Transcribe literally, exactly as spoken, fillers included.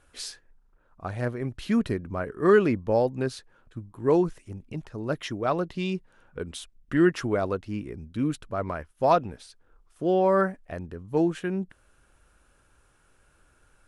I have imputed my early baldness to growth in intellectuality and spirituality induced by my fondness for and devotion